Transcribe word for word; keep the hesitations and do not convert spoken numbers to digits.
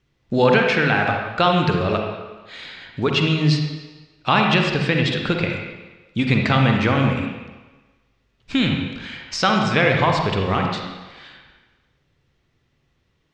我这吃来吧，刚得了 which means I just finished cooking. You can come and join me. Hmm, sounds very hospital, right?